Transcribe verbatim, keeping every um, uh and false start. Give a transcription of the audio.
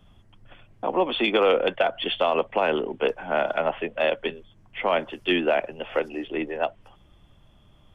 Well, obviously you've got to adapt your style of play a little bit, uh, and I think they have been trying to do that in the friendlies leading up.